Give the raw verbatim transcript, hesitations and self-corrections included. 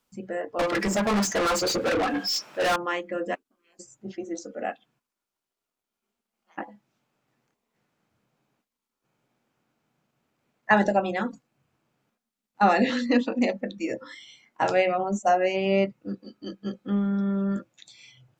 Príncipe de Pop, porque saca unos temazos súper buenos, pero a Michael Jackson es difícil superar. Vale. Ah, me toca a mí, ¿no? Ah, vale, vale, me había perdido. A ver, vamos a ver. Mm, mm, mm, mm.